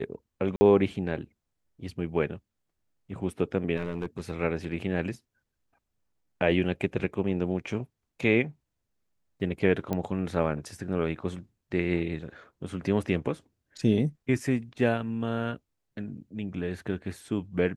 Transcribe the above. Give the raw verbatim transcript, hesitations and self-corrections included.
algo original y es muy bueno. Y justo también hablando de cosas raras y originales, hay una que te recomiendo mucho que tiene que ver como con los avances tecnológicos de los últimos tiempos, Sí. que se llama, en inglés creo que es Subver